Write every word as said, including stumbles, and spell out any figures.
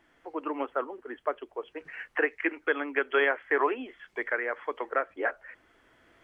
A făcut drumul ăsta lung prin spațiul cosmic, trecând pe lângă doi asteroizi pe care i-a fotografiat.